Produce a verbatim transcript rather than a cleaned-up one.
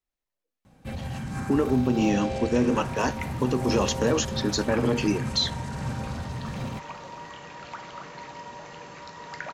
Una companyia amb poder de mercat pot apujar els preus sense perdre clients.